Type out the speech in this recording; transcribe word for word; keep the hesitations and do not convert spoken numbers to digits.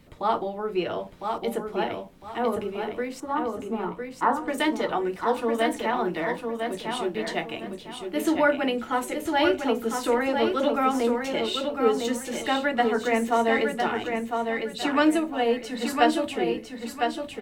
Plot will reveal. Plot will it's a reveal. Play. Plot I will give you a brief synopsis now, as presented on the Cultural Events Calendar, which you should be checking. This award-winning classic play tells the story of a little girl named Tish, who has just discovered that her grandfather is dying. She runs away to her special treat.